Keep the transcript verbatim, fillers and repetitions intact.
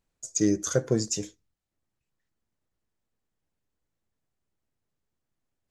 C'était très positif.